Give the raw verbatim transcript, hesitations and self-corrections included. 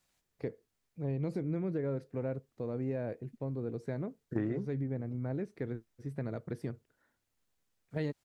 que eh, no sé, no hemos llegado a explorar todavía el fondo del océano, entonces Sí. ahí viven animales que resisten a la presión. Hay